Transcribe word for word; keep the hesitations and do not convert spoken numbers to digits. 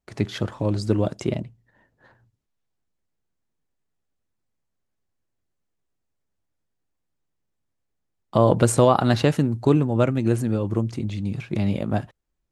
اركتكتشر خالص دلوقتي يعني. اه بس هو انا شايف ان كل مبرمج لازم يبقى برومت انجينير يعني.